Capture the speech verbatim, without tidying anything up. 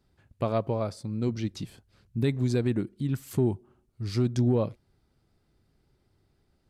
par rapport à son objectif. Dès que vous avez le « il faut »,« je dois »,